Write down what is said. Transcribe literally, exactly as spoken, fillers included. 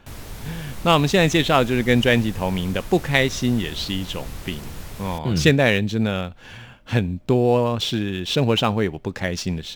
那我们现在介绍的就是跟专辑同名的《不开心也是一种病》哦、嗯。现代人真的很多是生活上会有不开心的时